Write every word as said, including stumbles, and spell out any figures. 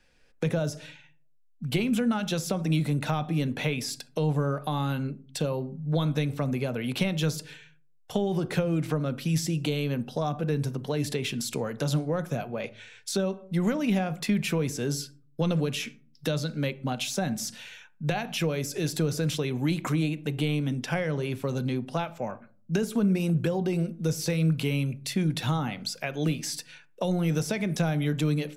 because games are not just something you can copy and paste over on to one thing from the other. You can't just pull the code from a P C game and plop it into the PlayStation Store. It doesn't work that way. So you really have two choices, one of which doesn't make much sense. That choice is to essentially recreate the game entirely for the new platform. This would mean building the same game two times, at least. Only the second time you're doing it